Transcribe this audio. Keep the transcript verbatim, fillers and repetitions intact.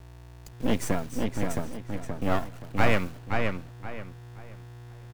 Makes sense. Makes sense. Makes sense. You know, I am. I am. I am.